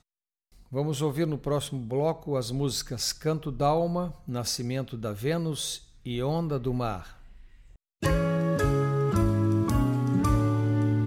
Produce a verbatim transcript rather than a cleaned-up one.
Vamos ouvir no próximo bloco as músicas Canto d'Alma, Nascimento da Vênus e Onda do Mar.